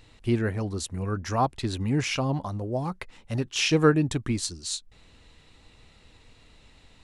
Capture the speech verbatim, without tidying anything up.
Peter Hildesmuller dropped his meerschaum on the walk, and it shivered into pieces.